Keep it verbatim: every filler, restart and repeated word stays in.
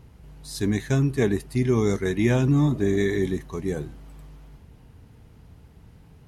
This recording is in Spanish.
Semejante al estilo herreriano de El Escorial.